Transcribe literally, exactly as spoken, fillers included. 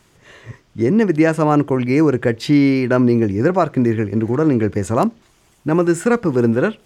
என்ன வித்தியாசமான கொள்கையை ஒரு கட்சியிடம் நீங்கள் எதிர்பார்க்கின்றீர்கள் என்று கூட நீங்கள் பேசலாம். நமது சிறப்பு விருந்தினர்